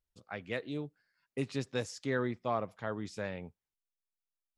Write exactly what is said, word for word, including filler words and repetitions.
I get you. It's just the scary thought of Kyrie saying,